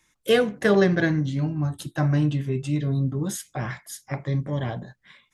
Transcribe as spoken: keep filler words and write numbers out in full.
Eu tô lembrando de uma que também dividiram em duas partes a temporada.